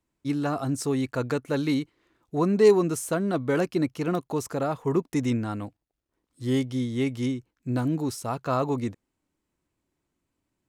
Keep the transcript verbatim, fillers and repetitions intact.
ಇಲ್ಲ ಅನ್ಸೋ ಈ ಕಗ್ಗತ್ಲಲ್ಲಿ ಒಂದೇ ಒಂದ್ ಸಣ್ಣ ಬೆಳಕಿನ್ ಕಿರಣಕ್ಕೋಸ್ಕರ ಹುಡುಕ್ತಿದೀನ್ ನಾನು, ಏಗಿ ಏಗಿ ನಂಗೂ ಸಾಕಾಗೋಗಿದೆ.